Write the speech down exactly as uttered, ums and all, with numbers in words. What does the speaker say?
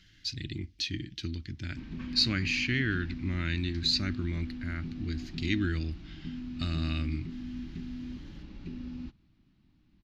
Fascinating to to look at that. So I shared my new Cybermonk app with Gabriel um,